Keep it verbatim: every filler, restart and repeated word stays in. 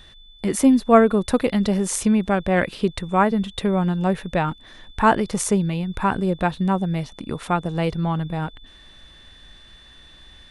It seems Warrigal took it into his semi-barbaric head to ride into Turon and loaf about, partly to see me and partly about another matter that your father laid him on about.